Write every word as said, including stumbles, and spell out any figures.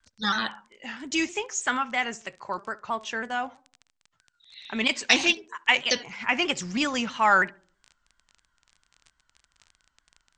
not. Do you think some of that is the corporate culture though? I mean, it's, I think, I, the, I think it's really hard.